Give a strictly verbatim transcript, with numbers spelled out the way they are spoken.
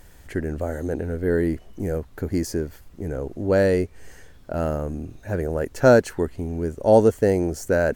environment in a very, you know, cohesive, you know, way, um, having a light touch, working with all the things that